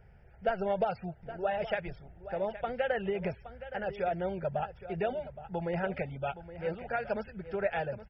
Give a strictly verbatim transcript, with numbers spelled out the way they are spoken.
za zama ba su ruwa ya shafe su. Kamar bangaren Lagos ana cewa nan gaba idan ba mu yi hankali ba yanzu kaga kamar su Victoria Island